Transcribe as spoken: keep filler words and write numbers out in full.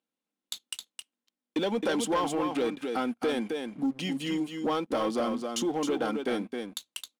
eleven times one hundred ten will give you one thousand two hundred ten.